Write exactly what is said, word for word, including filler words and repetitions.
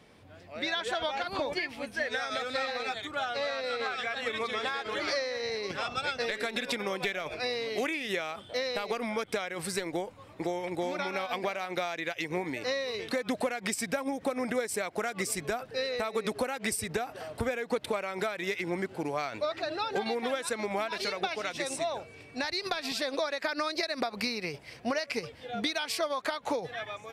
birashoboka ko reka ngira ikintu nongeraho uriya ntabwo ari umumotari uvuze ngo ngo ngo ngo arangarira inkumi twe dukora gisida nkuko nundi wese yakora gisida ntabwo dukora gisida kubera yuko twarangariye inkumi ku ruhande umuntu wese mu muhanda ashobora gukora gisida narimbajije ngo reka nongere mbabwire mureke birashoboka ko